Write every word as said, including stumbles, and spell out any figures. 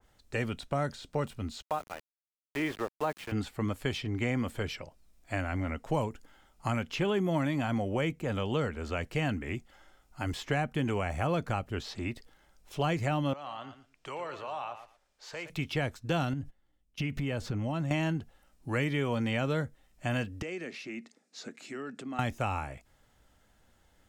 David Sparks, Sportsman Spotlight. These reflections from a Fish and Game official, and I'm going to quote, "On a chilly morning, I'm awake and alert as I can be. I'm strapped into a helicopter seat, flight helmet on, doors off, safety checks done, G P S in one hand, radio in the other, and a data sheet secured to my thigh."